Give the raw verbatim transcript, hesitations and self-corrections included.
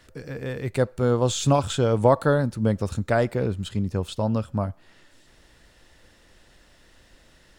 Uh, ik heb, uh, was 's nachts uh, wakker en toen ben ik dat gaan kijken. Dat is misschien niet heel verstandig, maar...